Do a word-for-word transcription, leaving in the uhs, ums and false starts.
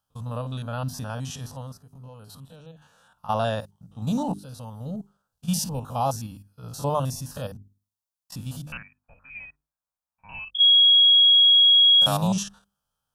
To sme robili v rámci najvyššej slovenskej futbalovej súťaže, ale tú minulú sezónu písmo kvázi slovanistické si vychytali. Áno.